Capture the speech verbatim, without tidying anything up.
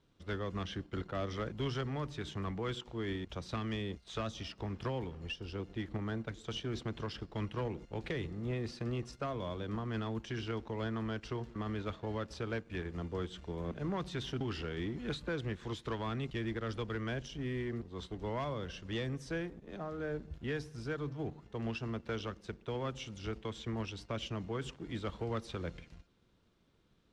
Każdego od naszych piłkarzy. Duże emocje są na boisku i czasami tracisz kontrolę. Myślę, że w tych momentach straciliśmy troszkę kontrolę. Okej, okay, nie się nic stało, ale mamy nauczyć, że w kolejnym meczu mamy zachować się lepiej na boisku. Emocje są duże i jesteśmy frustrowani, kiedy grasz dobry mecz i zasługowałeś więcej, ale jest zero dwa. To musimy też akceptować, że to się może stać na boisku i zachować się lepiej.